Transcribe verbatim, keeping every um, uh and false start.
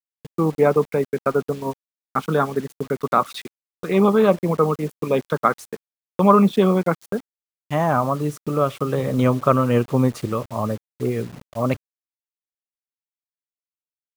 একটু বেয়াদব টাইপের, তাদের জন্য আসলে আমাদের স্কুলটা একটু টাফ ছিল। তো এইভাবেই আর কি মোটামুটি স্কুল লাইফটা কাটছে। তোমারও নিশ্চয়ই এভাবে কাটছে? হ্যাঁ, আমাদের স্কুলে আসলে নিয়ম কানুন এরকমই ছিল। অনেক অনেক